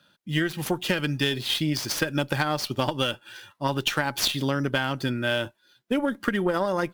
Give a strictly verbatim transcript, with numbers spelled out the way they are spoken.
years before Kevin did, she's setting up the house with all the all the traps she learned about, and uh, they work pretty well. I like